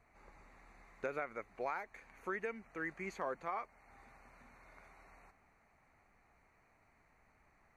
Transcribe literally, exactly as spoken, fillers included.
Does have the black Freedom three-piece hardtop.